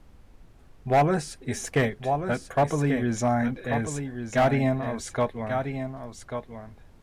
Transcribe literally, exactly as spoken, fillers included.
Wallace escaped, Wallace but probably escaped, resigned but probably as resigned Guardian, as of Scotland. Guardian of Scotland.